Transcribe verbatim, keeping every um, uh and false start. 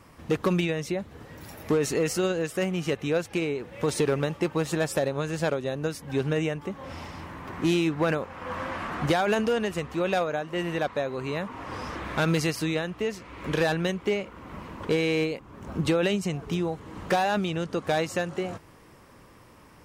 de convivencia, pues eso, estas iniciativas que posteriormente pues las estaremos desarrollando, Dios mediante. Y bueno, ya hablando en el sentido laboral desde la pedagogía, a mis estudiantes realmente eh, yo les incentivo cada minuto, cada instante